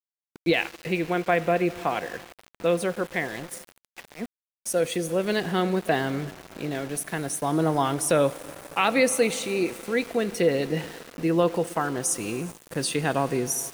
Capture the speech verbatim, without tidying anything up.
Yeah, he went by Buddy Potter. Those are her parents. Okay. So she's living at home with them, you know, just kind of slumming along. So obviously she frequented the local pharmacy because she had all these